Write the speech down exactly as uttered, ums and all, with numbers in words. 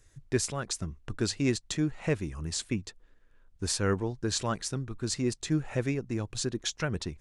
dislikes them because he is too heavy on his feet. The cerebral dislikes them because he is too heavy at the opposite extremity.